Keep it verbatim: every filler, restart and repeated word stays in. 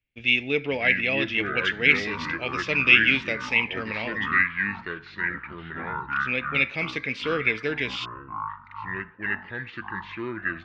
the liberal the ideology liberal of what's ideology racist, all of a sudden they use that same terminology. They use that same terminology. So like when it comes to conservatives, they're just. So like when it comes to conservatives.